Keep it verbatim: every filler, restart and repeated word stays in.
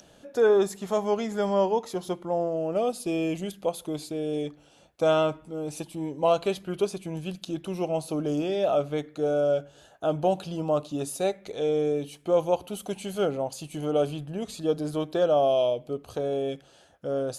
Euh, Ce qui favorise le Maroc sur ce plan-là, c'est juste parce que c'est t'as un- euh, c'est une Marrakech plutôt, c'est une ville qui est toujours ensoleillée avec euh, un bon climat qui est sec et tu peux avoir tout ce que tu veux. Genre si tu veux la vie de luxe, il y a des hôtels à, à peu près euh,